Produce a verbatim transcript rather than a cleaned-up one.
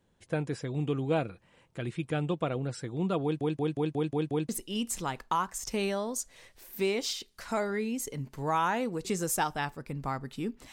Instante segundo lugar, calificando para una segunda vuelta. Eats like oxtails, fish, curries, and braai, which is a South African barbecue.